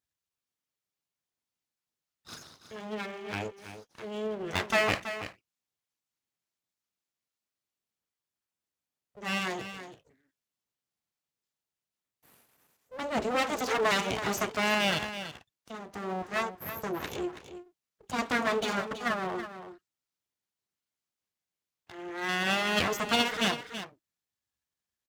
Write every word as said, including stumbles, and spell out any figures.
ได้ มันอยู่ที่ว่าเธอจะทำอะไร Osaka Kyoto ก็สวย เธอไปวันเดียวไม่พอ อา Osaka ค่ะ